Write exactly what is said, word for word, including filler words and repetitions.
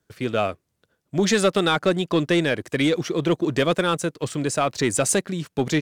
Fielda. Může za to nákladní kontejner, který je už od roku devatenáct set osmdesát tři zaseklý v pobřeží